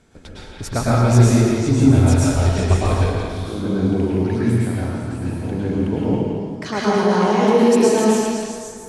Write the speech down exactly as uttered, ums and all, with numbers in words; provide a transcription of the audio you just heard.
Es gab eine inhaltsreiche Debatte.